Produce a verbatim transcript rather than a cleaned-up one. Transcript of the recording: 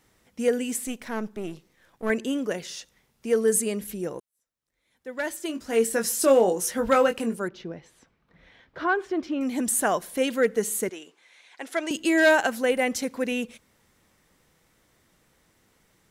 the Elisi Campi, or in English, the Elysian Fields, the resting place of souls, heroic and virtuous. Constantine himself favored this city, and from the era of late antiquity,